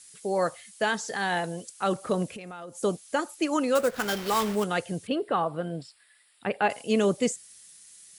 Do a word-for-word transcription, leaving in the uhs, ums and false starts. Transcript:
before that um, outcome came out. So that's the only other kind of long one I can think of. And I, I you know, this